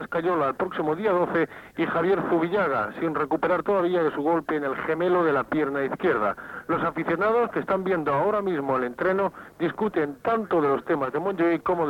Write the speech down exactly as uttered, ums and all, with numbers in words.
Escayola el próximo día doce y Javier Zubillaga, sin recuperar todavía de su golpe en el gemelo de la pierna izquierda. Los aficionados que están viendo ahora mismo el entreno discuten tanto de los temas de Montjuïc como de